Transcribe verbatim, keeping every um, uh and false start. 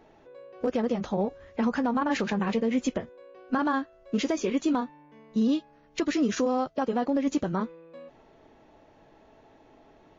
我点了点头，然后看到妈妈手上拿着的日记本。妈妈，你是在写日记吗？咦，这不是你说要给外公的日记本吗？